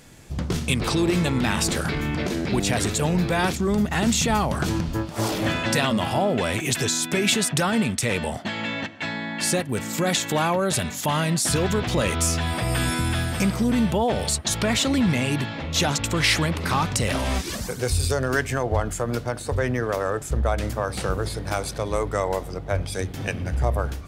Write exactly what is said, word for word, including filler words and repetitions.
including the master, which has its own bathroom and shower. Down the hallway is the spacious dining table, set with fresh flowers and fine silver plates, including bowls specially made just for shrimp cocktail. This is an original one from the Pennsylvania Railroad from Dining Car Service and has the logo of the Pennsy in the cover.